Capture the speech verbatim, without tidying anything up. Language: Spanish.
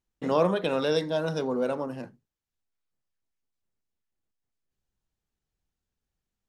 enorme que no le den ganas de volver a manejar.